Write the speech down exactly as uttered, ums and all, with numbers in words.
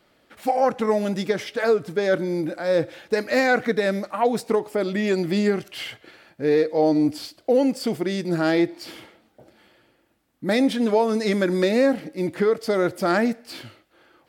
Forderungen, die gestellt werden, äh, dem Ärger, dem Ausdruck verliehen wird äh, und Unzufriedenheit. Menschen wollen immer mehr in kürzerer Zeit